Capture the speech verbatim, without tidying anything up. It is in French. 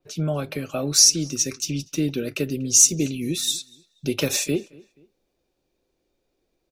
Le bâtiment accueillera aussi des activités de l'Académie Sibelius, des cafés,